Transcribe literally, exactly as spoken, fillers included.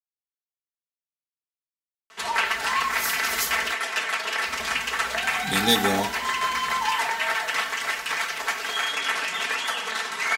Bem legal.